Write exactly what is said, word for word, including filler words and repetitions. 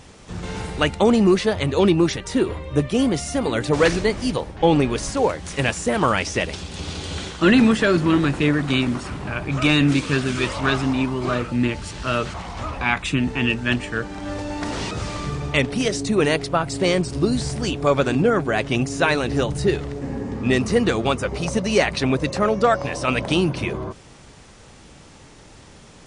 Like Onimusha and Onimusha two, the game is similar to Resident Evil, only with swords in a samurai setting. Onimusha was one of my favorite games, uh, again because of its Resident Evil-like mix of action and adventure. And P S two and Xbox fans lose sleep over the nerve-wracking Silent Hill two. Nintendo wants a piece of the action with Eternal Darkness on the GameCube.